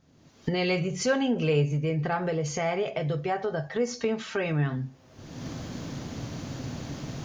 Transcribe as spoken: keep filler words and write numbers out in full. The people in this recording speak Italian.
Nelle edizioni inglesi di entrambe le serie è doppiato da Crispin Freeman.